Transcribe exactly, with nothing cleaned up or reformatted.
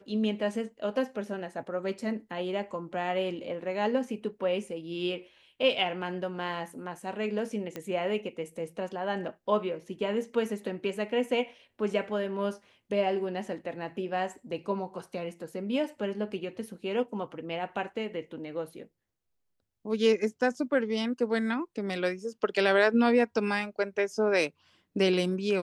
y mientras es, otras personas aprovechan a ir a comprar el, el regalo, sí tú puedes seguir eh, armando más, más arreglos sin necesidad de que te estés trasladando. Obvio, si ya después esto empieza a crecer, pues ya podemos ver algunas alternativas de cómo costear estos envíos, pero es lo que yo te sugiero como primera parte de tu negocio. Oye, está súper bien, qué bueno que me lo dices, porque la verdad no había tomado en cuenta eso de, del envío.